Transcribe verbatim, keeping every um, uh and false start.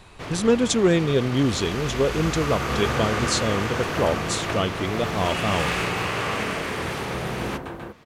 His Mediterranean musings were interrupted by the sound of a clock striking the half hour.